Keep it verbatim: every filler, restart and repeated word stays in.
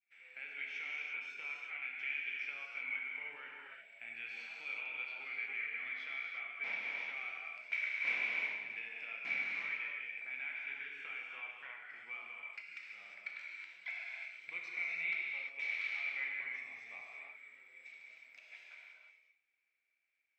As we shot it, the stock kind of jammed itself and went forward and just split all this wood in here. We only shot about fifty shots, and it uh, destroyed it. And actually this side's all cracked as well. So, looks kind of neat, but not a very functional stock.